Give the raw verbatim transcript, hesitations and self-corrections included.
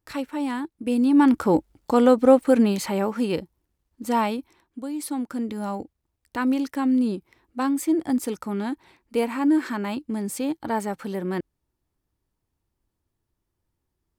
खायफाया बेनि मानखौ कलब्रफोरनि सायाव होयो, जाय बै समखोन्दोआव तामिलकामनि बांसिन ओनसोलखौनो देरहानो हानाय मोनसे राजाफोलेरमोन।